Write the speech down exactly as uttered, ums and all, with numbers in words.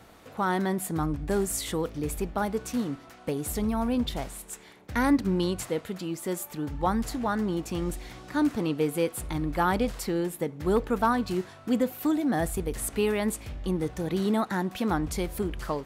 requirements among those shortlisted by the team based on your interests, and meet their producers through one-to-one meetings, company visits and guided tours that will provide you with a full immersive experience in the Torino and Piemonte food culture.